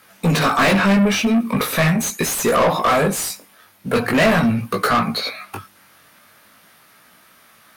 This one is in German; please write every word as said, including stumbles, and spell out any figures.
Unter Einheimischen und Fans ist sie auch als "The Glen" bekannt.